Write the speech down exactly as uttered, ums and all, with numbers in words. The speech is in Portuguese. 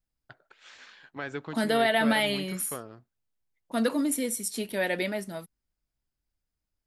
Mas eu Quando eu continuei porque era eu era muito mais. fã. Quando eu comecei a assistir, que eu era bem mais nova.